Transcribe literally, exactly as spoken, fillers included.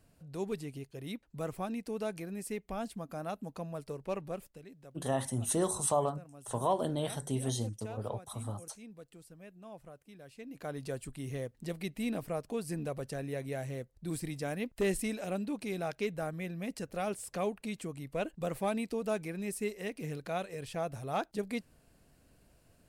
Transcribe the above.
दो बजे के करीब बर्फानी तोदा गिरने से पांच मकानात मुकम्मल तौर पर बर्फ तले दब dreigt in veel gevallen vooral in negatieve zin te worden opgevat. तीन बच्चों समेत नौ अफराद की लाशें निकाली जा चुकी है, जबकि तीन अफराद को जिंदा बचा लिया गया है। दूसरी जानिब तहसील अरंदू के इलाके दामेल में चतराल स्काउट की चौकी पर बर्फानी तोदा गिरने से एक एहलकार इरशाद हलाक, जबकि